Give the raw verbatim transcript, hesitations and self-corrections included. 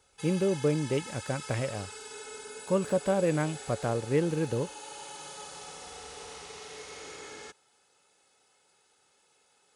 ᱤᱧᱫᱚ ᱵᱟᱹᱧ ᱫᱮᱡ ᱟᱠᱟᱫ ᱛᱟᱦᱮᱸᱜᱼᱟ ᱾ ᱠᱳᱞᱠᱟᱛᱟ ᱨᱮᱱᱟᱜ ᱯᱟᱛᱟᱞ ᱨᱮᱞ ᱨᱮᱫᱚ